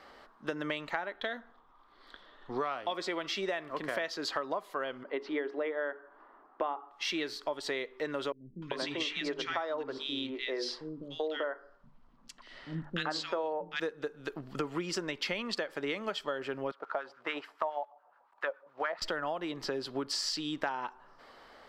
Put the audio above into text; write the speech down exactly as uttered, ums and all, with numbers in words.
than the main character. Right. Obviously, when she then okay. confesses her love for him, it's years later, but she is obviously in those open moments. She, she is a child and he is older. And, and so the, the, the, the reason they changed it for the English version was because they thought that Western audiences would see that